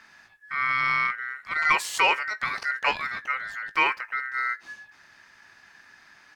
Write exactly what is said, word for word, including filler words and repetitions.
rilassate, rilassate,